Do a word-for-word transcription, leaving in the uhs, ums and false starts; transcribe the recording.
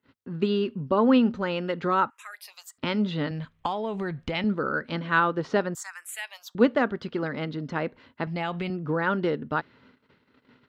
the Boeing plane that dropped parts of its engine all over Denver, and how the seven seventy-sevens with that particular engine type have now been grounded by